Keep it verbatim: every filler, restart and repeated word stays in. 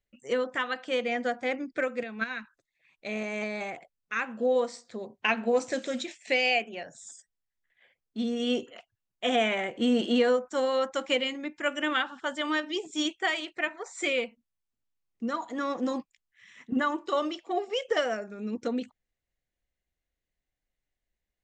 eu estava querendo até me programar, eh, agosto. Agosto eu tô de férias. E é, e, e eu tô, tô querendo me programar para fazer uma visita aí para você. Não, não, não, não tô me convidando, não tô me